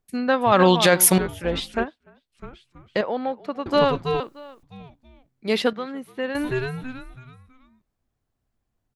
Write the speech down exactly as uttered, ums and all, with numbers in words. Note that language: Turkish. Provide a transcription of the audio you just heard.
de var olacaksın bu süreçte. E o noktada da yaşadığın hislerin